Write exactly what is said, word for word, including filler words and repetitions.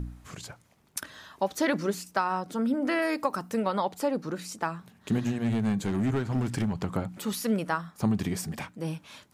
부르자. 업체를 부릅시다. 좀 힘들 것 같은 거는 업체를 부릅시다. 김현주님에게는 저희가 위로의 선물 드리면 어떨까요? 좋습니다. 선물 드리겠습니다. 네.